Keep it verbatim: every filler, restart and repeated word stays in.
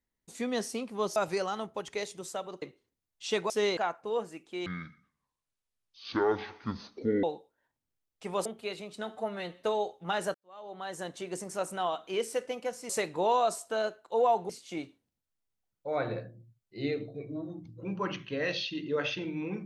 filme assim que você vai ver lá no podcast do sábado. Chegou a ser quatorze, que. Você acha que ficou. Que você que a gente não comentou mais atual ou mais antigo, assim, que você fala assim, não, ó, esse você tem que assistir. Você gosta ou algum assistir? Olha, eu, com o podcast eu achei muito